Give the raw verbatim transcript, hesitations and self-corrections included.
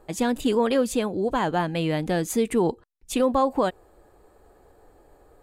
将提供六千五百万美元的资助，其中包括